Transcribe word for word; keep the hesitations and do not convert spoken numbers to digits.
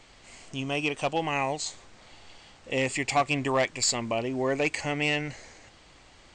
you may get a couple miles if you're talking direct to somebody. Where they come in